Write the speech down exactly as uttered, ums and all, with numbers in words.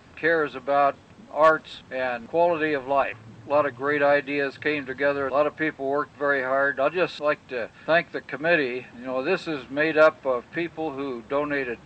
cares about arts and quality of life. A lot of great ideas came together. A lot of people worked very hard. I'd just like to thank the committee. You know, this is made up of people who donated